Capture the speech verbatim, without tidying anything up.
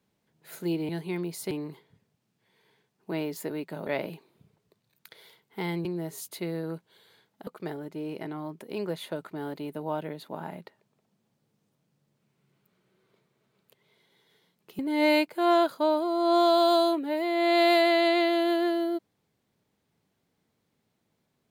fleeting. You'll hear me sing ways that we go astray. And bring this to a folk melody, an old English folk melody, The Water is Wide. Kineka Homer